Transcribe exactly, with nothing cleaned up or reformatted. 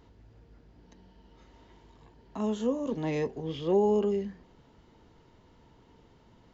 ажурные узоры